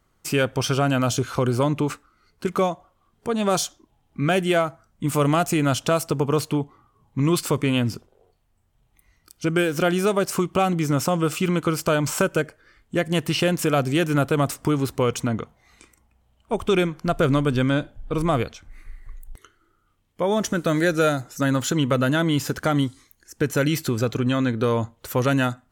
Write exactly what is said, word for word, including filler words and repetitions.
poszerzania naszych horyzontów, tylko ponieważ media, informacje i nasz czas to po prostu mnóstwo pieniędzy. Żeby zrealizować swój plan biznesowy, firmy korzystają z setek, jak nie tysięcy lat wiedzy na temat wpływu społecznego, o którym na pewno będziemy rozmawiać. Połączmy tę wiedzę z najnowszymi badaniami i setkami specjalistów zatrudnionych do tworzenia